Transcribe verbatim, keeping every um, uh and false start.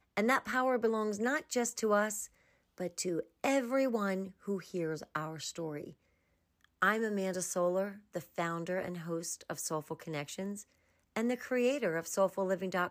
And that power belongs not just to us, but to everyone who hears our story. I'm Amanda Solar, the founder and host of Soulful Connections and the creator of soulful living dot